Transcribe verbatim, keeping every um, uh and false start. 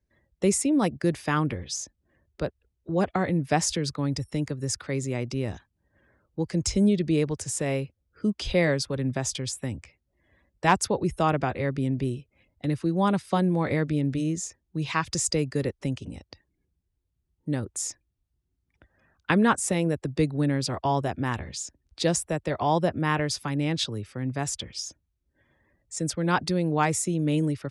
They seem like good founders, but what are investors going to think of this crazy idea? We'll continue to be able to say, who cares what investors think? That's what we thought about Airbnb, and if we want to fund more Airbnbs, we have to stay good at thinking it. Notes. I'm not saying that the big winners are all that matters, just that they're all that matters financially for investors. Since we're not doing Y C mainly for